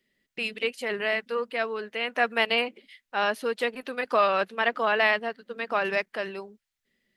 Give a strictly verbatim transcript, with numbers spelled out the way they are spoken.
Tea break चल रहा है तो क्या बोलते हैं, तब मैंने अ, सोचा कि तुम्हें कॉ- तुम्हारा कॉल आया था तो तुम्हें कॉल बैक कर लूं।